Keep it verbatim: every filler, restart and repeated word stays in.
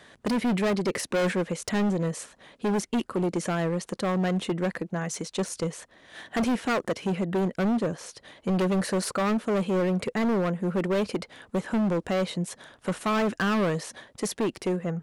But if he dreaded exposure of his tenderness, he was equally desirous that all men should recognise his justice, and he felt that he had been unjust in giving so scornful a hearing to anyone who had waited with humble patience for five hours to speak to him.